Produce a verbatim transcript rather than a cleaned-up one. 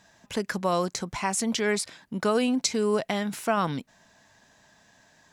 applicable to passengers going to and from.